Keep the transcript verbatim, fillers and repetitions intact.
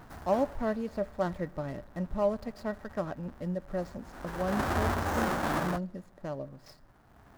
All parties are flattered by it, and politics are forgotten in the presence of one so distinguished among his fellows.